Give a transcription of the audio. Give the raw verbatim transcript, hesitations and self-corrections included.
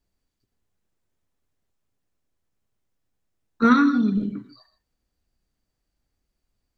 啊，